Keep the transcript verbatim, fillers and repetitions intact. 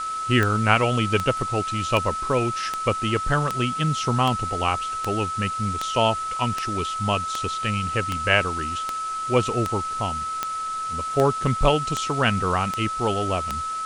Here, not only the difficulties of approach, but the apparently insurmountable obstacle of making the soft, unctuous mud sustain heavy batteries, was overcome, and the fort compelled to surrender on April eleventh.